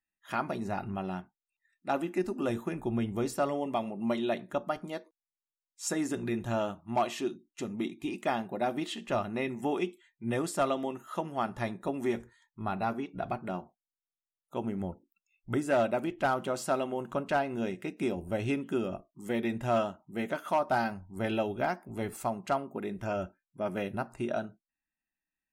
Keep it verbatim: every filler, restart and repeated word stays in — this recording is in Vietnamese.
khá mạnh dạn mà làm. David kết thúc lời khuyên của mình với Salomon bằng một mệnh lệnh cấp bách nhất. Xây dựng đền thờ, mọi sự chuẩn bị kỹ càng của David sẽ trở nên vô ích nếu Salomon không hoàn thành công việc mà David đã bắt đầu. Câu mười một. Bây giờ David trao cho Salomon con trai người cái kiểu về hiên cửa, về đền thờ, về các kho tàng, về lầu gác, về phòng trong của đền thờ và về nắp thi ân.